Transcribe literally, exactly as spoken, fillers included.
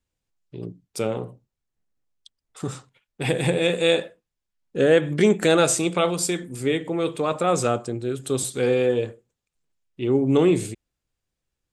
Então, é, é, é, é brincando assim para você ver como eu tô atrasado, entendeu? Eu, tô, é, eu não envio.